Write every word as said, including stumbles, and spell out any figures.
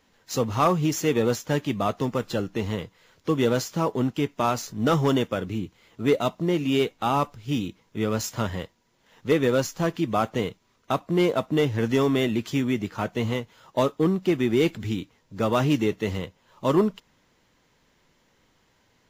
स्वभाव ही से व्यवस्था की बातों पर चलते हैं तो व्यवस्था उनके पास न होने पर भी वे अपने लिए आप ही व्यवस्था हैं। वे व्यवस्था की बातें अपने अपने हृदयों में लिखी हुई दिखाते हैं और उनके विवेक भी गवाही देते हैं और उन